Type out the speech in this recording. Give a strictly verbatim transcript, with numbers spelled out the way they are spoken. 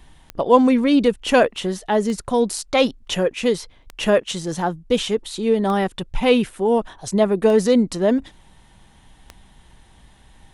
But when we read of churches as is called state churches, churches as have bishops you and I have to pay for, as never goes into them,